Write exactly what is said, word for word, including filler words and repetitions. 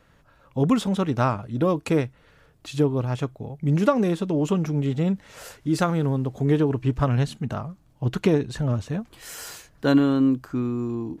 어불성설이다 이렇게 지적을 하셨고 민주당 내에서도 오선 중진인 이상민 의원도 공개적으로 비판을 했습니다. 어떻게 생각하세요? 일단은 그